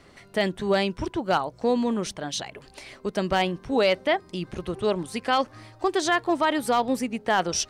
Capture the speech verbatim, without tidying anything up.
tanto em Portugal como no estrangeiro. O também poeta e produtor musical conta já com vários álbuns editados,